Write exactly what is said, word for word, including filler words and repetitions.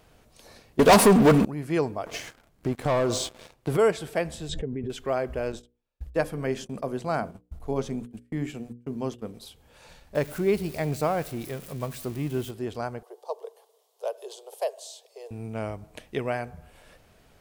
It often wouldn't reveal much, because the various offences can be described as defamation of Islam, causing confusion to Muslims, uh, creating anxiety in, amongst the leaders of the Islamic Republic. That is an offence in um, Iran,